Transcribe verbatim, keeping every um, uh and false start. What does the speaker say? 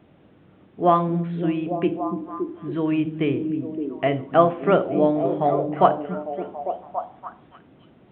Wang Sui Pick, Zoe Tay, and Alfred Wong Hong Kwok.